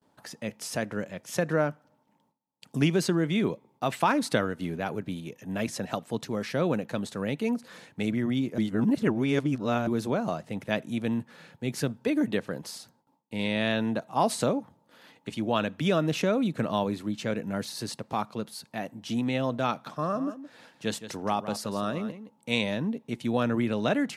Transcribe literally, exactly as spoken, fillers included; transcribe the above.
et cetera, et cetera. Leave us a review, a five-star review. That would be nice and helpful to our show when it comes to rankings. Maybe re- review as well. I think that even makes a bigger difference. And also, if you want to be on the show, you can always reach out at narcissistapocalypse at gmail dot com. Just, Just drop, drop us a line. line. And if you want to read a letter to